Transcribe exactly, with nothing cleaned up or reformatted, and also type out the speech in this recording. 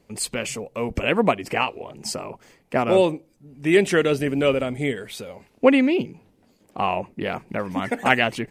special open. Everybody's got one, so gotta. Well, the intro doesn't even know that I'm here. So what do you mean? Oh yeah, never mind. I got you.